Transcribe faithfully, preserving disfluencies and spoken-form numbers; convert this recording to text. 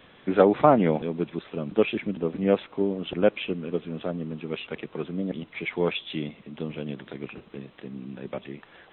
zaufaniu obydwu stron doszliśmy do wniosku, że lepszym rozwiązaniem będzie właśnie takie porozumienie i w przyszłości dążenie do tego, żeby tym najbardziej